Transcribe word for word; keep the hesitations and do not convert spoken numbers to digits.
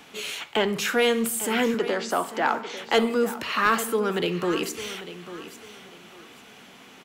and transcend their self-doubt and move past the limiting beliefs.